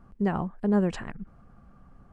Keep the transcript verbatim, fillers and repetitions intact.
No, another time.